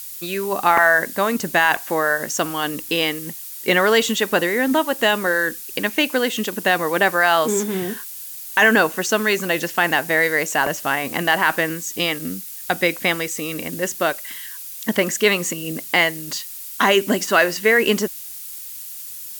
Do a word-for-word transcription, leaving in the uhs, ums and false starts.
You are going to bat for someone in in a relationship, whether you're in love with them or in a fake relationship with them or whatever else. Mm-hmm. I don't know. For some reason, I just find that very, very satisfying. And that happens in a big family scene in this book, a Thanksgiving scene. And I like, so I was very into